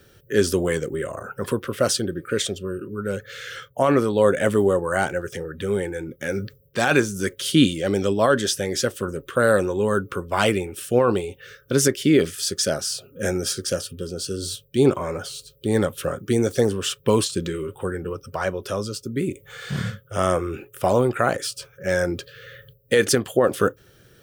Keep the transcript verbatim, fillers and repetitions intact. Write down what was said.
is the way that we are. If we're professing to be Christians, we're, we're to honor the Lord everywhere we're at and everything we're doing. And, and that is the key. I mean, the largest thing, except for the prayer and the Lord providing for me, that is the key of success and the success of business is being honest, being upfront, being the things we're supposed to do according to what the Bible tells us to be, mm-hmm. um, following Christ. And it's important for